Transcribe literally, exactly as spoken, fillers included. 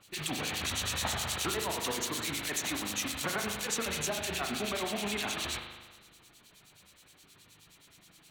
Due. Le moto così efficaci verranno personalizzate al numero uno in atto.